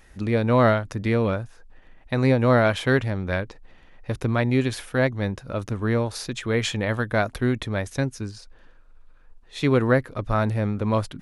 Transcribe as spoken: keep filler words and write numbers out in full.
Leonora to deal with, and Leonora assured him that, if the minutest fragment of the real situation ever got through to my senses, she would wreak upon him the most